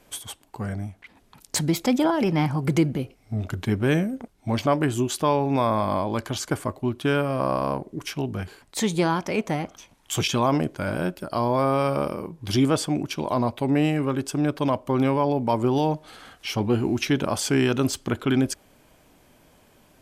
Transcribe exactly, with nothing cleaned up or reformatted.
Jste spokojený. Co byste dělal jiného, kdyby? Kdyby? Možná bych zůstal na lékařské fakultě a učil bych. Což děláte i teď? Což dělám i teď, ale dříve jsem učil anatomii, velice mě to naplňovalo, bavilo. Šel bych učit asi jeden z preklinických.